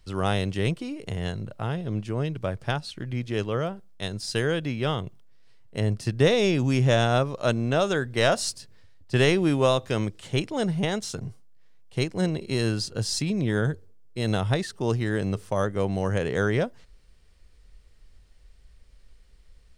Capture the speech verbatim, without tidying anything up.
is Ryan Janke, and I am joined by Pastor D J Lura and Sarah DeYoung. And today we have another guest. Today we welcome Caitlin Hanson. Caitlin is a senior in a high school here in the Fargo-Moorhead area.